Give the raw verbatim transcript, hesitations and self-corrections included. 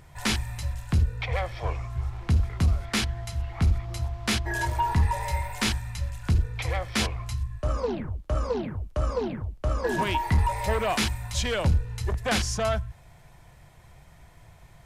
Careful. Careful. Wait, hold up, chill. What's that, son?